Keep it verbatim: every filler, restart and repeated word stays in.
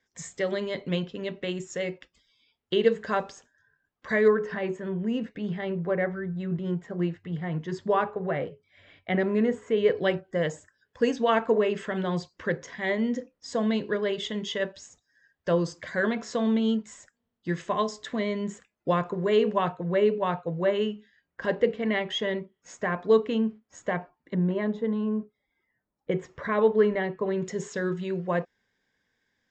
distilling it, making it basic. Eight of Cups, prioritize and leave behind whatever you need to leave behind. Just walk away. And I'm going to say it like this. Please walk away from those pretend soulmate relationships, those karmic soulmates, your false twins. Walk away, walk away, walk away. Cut the connection. Stop looking. Stop imagining. It's probably not going to serve you what